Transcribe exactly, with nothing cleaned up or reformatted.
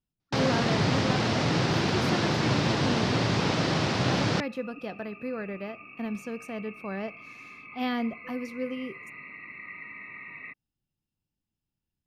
Alright, thank you so much for taking me. I haven't read your book yet, but I pre-ordered it, and I'm so excited for it. And I was really